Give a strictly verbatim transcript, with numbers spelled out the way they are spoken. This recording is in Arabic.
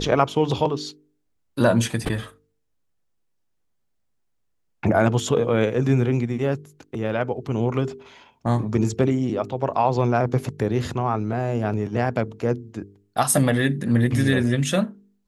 مش العب سولز خالص. لا مش كتير. يعني انا بص، الدن رينج ديت هي لعبه اوبن وورلد، اه. وبالنسبه لي يعتبر اعظم لعبه في التاريخ نوعا ما، يعني لعبه بجد احسن من ريد من ريد ديد كبيره. ريديمشن.